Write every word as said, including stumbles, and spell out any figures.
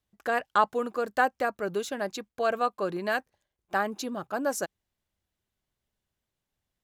बलात्कार आपूण करतात त्या प्रदुशणाची पर्वा करिनात तांची म्हाका नसय.